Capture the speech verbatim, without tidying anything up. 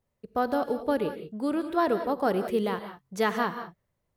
ପଦ ଉପରେ ଗୁରୁତ୍ୱାରୋପ କରିଥିଲା, ଯାହା